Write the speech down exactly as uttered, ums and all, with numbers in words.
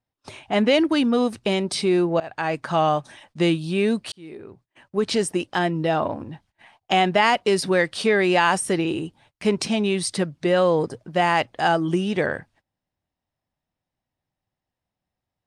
And then we move into what I call the U Q, which is the unknown. And that is where curiosity continues to build that uh, leader.